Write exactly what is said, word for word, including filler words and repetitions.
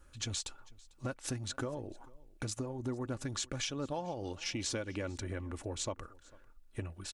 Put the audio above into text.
Just let things go, as though there were nothing special at all, she said again to him before supper, in a whisper.